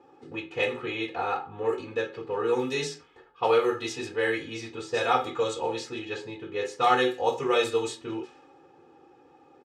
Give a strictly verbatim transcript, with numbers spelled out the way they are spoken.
we can create a more in-depth tutorial on this. However, this is very easy to set up because obviously you just need to get started, authorize those two